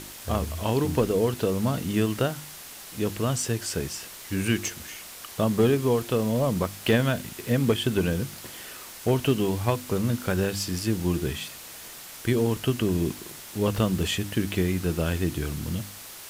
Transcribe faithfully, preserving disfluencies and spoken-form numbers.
Avrupa'da ortalama yılda yapılan seks sayısı yüz üçmüş. Lan böyle bir ortalama var mı? Bak gene en başa dönelim. Orta Doğu halklarının kadersizliği burada işte. Bir Orta Doğu vatandaşı, Türkiye'yi de dahil ediyorum bunu,